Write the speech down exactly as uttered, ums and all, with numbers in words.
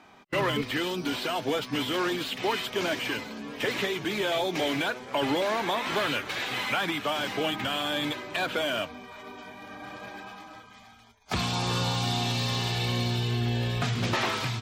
You're in tune to Southwest Missouri's Sports Connection. K K B L, Monette, Aurora, Mount Vernon. ninety-five point nine F M.